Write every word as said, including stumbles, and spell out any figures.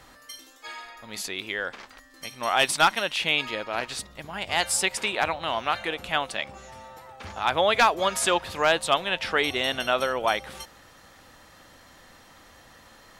Let me see here. Ignore. It's not going to change it, but I just... Am I at sixty? I don't know. I'm not good at counting. I've only got one silk thread, so I'm going to trade in another, like...